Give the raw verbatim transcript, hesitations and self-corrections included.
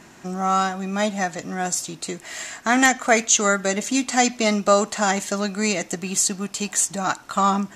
Raw. We might have it in Rusty too. I'm not quite sure, but if you type in bow tie filigree at the bisou boutiques dot com,